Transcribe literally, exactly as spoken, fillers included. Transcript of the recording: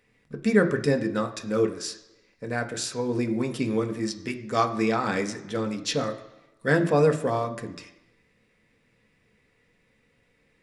But Peter pretended not to notice, and after slowly winking one of his big goggly eyes at Johnny Chuck, Grandfather Frog continued.